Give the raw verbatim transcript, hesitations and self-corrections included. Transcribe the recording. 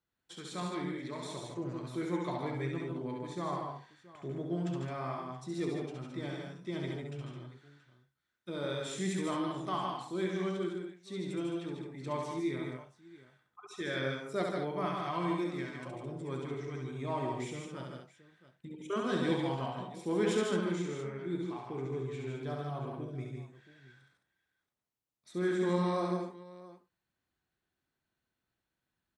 是相对于比较小众的，所以说岗位没那么多，不像土木工程呀、机械工程、电电力工程，呃，需求量那么大，所以说就竞争就比较激烈了。而且在国外还有一个点，找工作就是说你要有身份，有身份你就好找。所谓身份就是绿卡，或者说你是加拿大的公民。所以说。